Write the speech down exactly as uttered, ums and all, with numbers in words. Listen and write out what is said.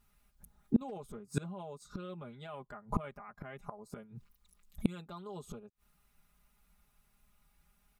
落水之后，车门要赶快打开逃生，因为刚落水的